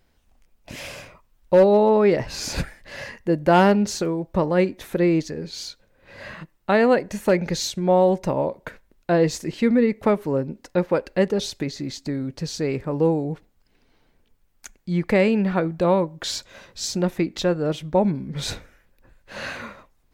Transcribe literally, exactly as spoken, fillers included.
Oh yes, the dance o' polite phrases. I like to think of small talk as the human equivalent of what other species do to say hello. You ken how dogs sniff each other's bums.